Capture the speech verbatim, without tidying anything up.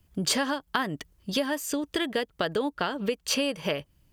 झः अन्त यह सूत्रगत पदों का विच्छेद है।